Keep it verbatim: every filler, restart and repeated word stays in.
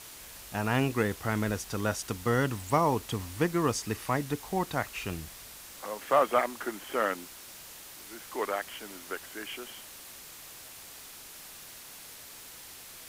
An angry Prime Minister Lester Bird vowed to vigorously fight the court action. As far as I'm concerned, this court action is vexatious.